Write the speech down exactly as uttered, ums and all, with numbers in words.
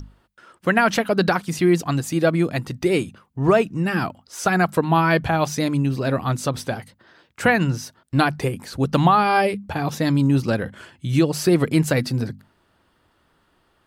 For now, check out the docuseries on the C W, and today, right now, sign up for My Pal Sammy newsletter on Substack. Trends, not takes. With the My Pal Sammy newsletter, you'll savor insights into the